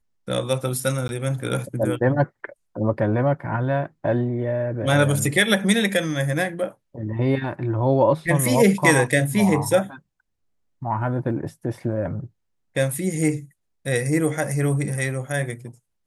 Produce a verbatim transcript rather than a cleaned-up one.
يا الله، طب استنى، اليابان كده راحت من دماغي. بكلمك انا بكلمك على ما انا اليابان. بفتكر لك مين اللي كان هناك بقى. اللي هي اللي هو كان اصلا فيه ايه كده، وقع كان فيه ايه صح. معاهدة معاهدة الاستسلام. كان فيه ايه، آه، هيرو ح... هيرو هيرو حاجة كده.